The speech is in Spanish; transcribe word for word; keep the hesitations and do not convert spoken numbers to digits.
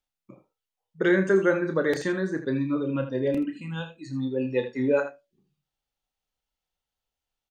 Presenta grandes variaciones dependiendo del material original y su nivel de actividad.